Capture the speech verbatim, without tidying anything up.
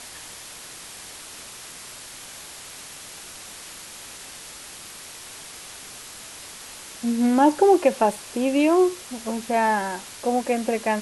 Más como que fastidio, o sea, como que entre